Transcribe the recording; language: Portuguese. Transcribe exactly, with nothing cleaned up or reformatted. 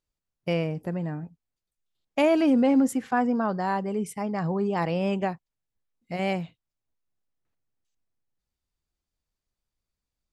É, também não. Eles mesmos se fazem maldade, eles saem na rua e arenga. É,